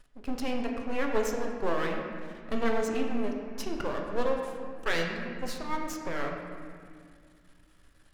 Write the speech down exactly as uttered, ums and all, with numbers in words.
It contained the clear whistle of glory, and there was even the tinkle of little friend the song sparrow.